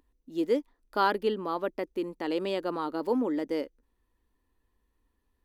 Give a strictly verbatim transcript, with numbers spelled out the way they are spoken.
இது கார்கில் மாவட்டத்தின் தலைமையகமாகவும் உள்ளது.